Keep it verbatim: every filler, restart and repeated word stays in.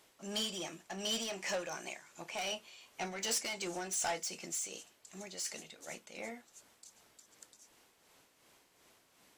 medium, a medium coat on there, okay? And we're just going to do one side so you can see. And we're just going to do it right there.